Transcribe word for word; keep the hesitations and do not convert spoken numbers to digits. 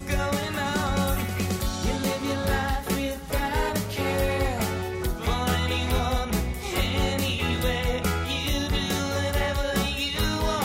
going on. You live your life without a care for anyone, anywhere. You do whatever you want.